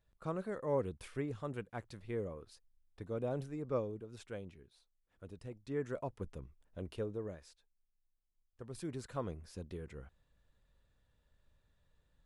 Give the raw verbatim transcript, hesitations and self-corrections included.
Connachar ordered three hundred active heroes to go down to the abode of the strangers and to take Deirdre up with them and kill the rest. "The pursuit is coming," said Deirdre.